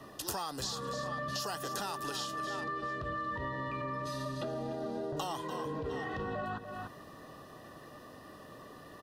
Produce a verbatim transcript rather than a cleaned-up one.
Promise, track accomplished. Uh.